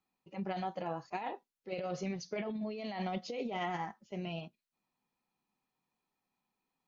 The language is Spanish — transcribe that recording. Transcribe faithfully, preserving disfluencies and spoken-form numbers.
temprano a trabajar, pero si me espero muy en la noche ya se me